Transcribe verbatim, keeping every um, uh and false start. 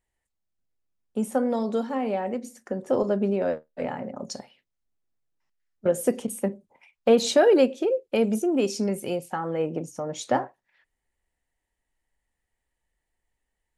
İnsanın olduğu her yerde bir sıkıntı olabiliyor yani Olcay. Burası kesin. E şöyle ki e, bizim de işimiz insanla ilgili sonuçta.